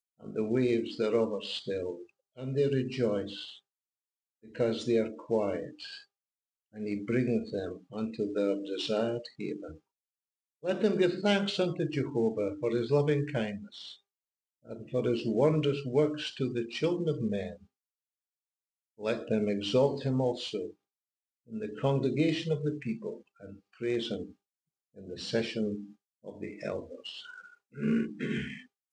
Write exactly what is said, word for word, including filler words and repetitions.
and the waves thereof are still, and they rejoice, because they are quiet, and he bringeth them unto their desired haven. Let them give thanks unto Jehovah for his loving kindness, and for his wondrous works to the children of men. Let them exalt him also in the congregation of the people, and praise him in the session of the elders.